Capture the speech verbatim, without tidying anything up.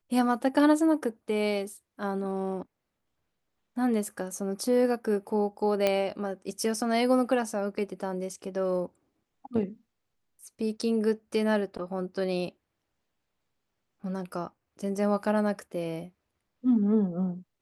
いや、全く話せなくって、あの、何ですか、その中学、高校で、まあ一応その英語のクラスは受けてたんですけど、はい。スピーキングってなると本当に、もうなんか全然わからなくて、うんうんうん。